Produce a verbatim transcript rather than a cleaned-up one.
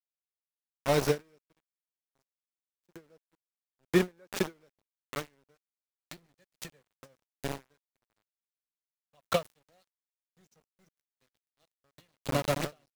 Azeri bir millet iki devlet. Bir millet iki devlet. Kafkasya'da birçok Türk devleti var.